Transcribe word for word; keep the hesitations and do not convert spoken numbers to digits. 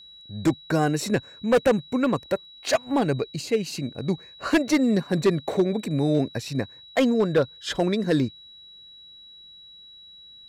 ꯗꯨꯀꯥꯟ ꯑꯁꯤꯅ ꯃꯇꯝ ꯄꯨꯝꯅꯃꯛꯇ ꯆꯞ ꯃꯥꯟꯅꯕ ꯏꯁꯩꯁꯤꯡ ꯑꯗꯨ ꯍꯟꯖꯤꯟ ꯍꯟꯖꯤꯟ ꯈꯣꯡꯕꯒꯤ ꯃꯋꯣꯡ ꯑꯁꯤꯅ ꯑꯩꯉꯣꯟꯗ ꯁꯥꯎꯅꯤꯡꯍꯜꯂꯤ꯫